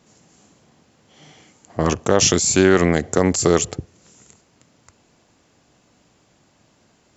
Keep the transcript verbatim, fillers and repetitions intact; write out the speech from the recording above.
аркаша северный концерт